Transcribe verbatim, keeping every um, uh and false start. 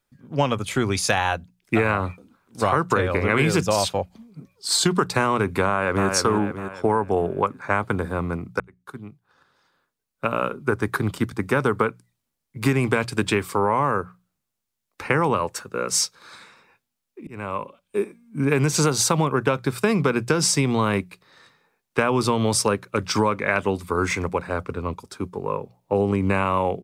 one of the truly sad. Yeah, uh, it's heartbreaking. Tales. I mean, he's a awful, super talented guy. I mean, it's so I mean, horrible what happened to him, and that it couldn't, uh, that they couldn't keep it together. But getting back to the Jay Farrar parallel to this, you know, it, and this is a somewhat reductive thing, but it does seem like that was almost like a drug-addled version of what happened in Uncle Tupelo. Only now